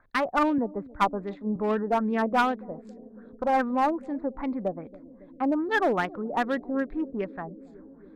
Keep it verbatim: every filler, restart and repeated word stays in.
I own that this proposition bordered on the idolatrous, but I have long since repented of it, and am little likely ever to repeat the offense.